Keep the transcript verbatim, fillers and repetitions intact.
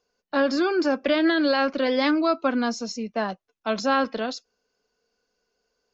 Els uns aprenen l'altra llengua per necessitat; els altres